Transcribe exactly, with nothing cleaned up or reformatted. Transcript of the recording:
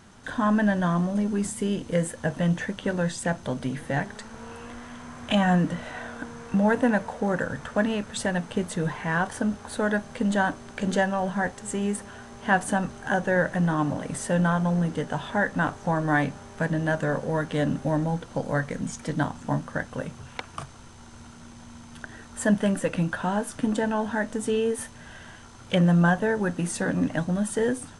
common anomaly we see is a ventricular septal defect, and more than a quarter, twenty-eight percent of kids who have some sort of congen congenital heart disease have some other anomaly. So not only did the heart not form right, but another organ or multiple organs did not form correctly. Some things that can cause congenital heart disease in the mother would be certain illnesses,